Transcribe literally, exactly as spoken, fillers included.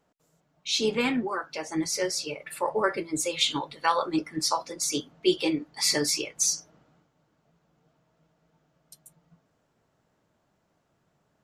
She then worked as an associate for organizational development consultancy Beacon Associates.